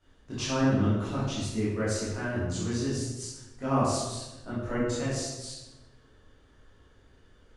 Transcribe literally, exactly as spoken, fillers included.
The Chinaman clutches the aggressive hands, resists, gasps, and protests.